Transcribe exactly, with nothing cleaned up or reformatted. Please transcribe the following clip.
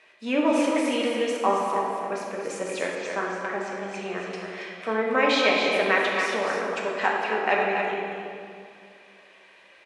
You will succeed in this also, whispered the sister of the sun, pressing his hand, for in my ship is a magic sword which will cut through everything.